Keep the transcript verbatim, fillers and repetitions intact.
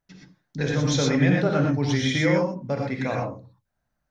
des d'on s'alimenten en posició vertical.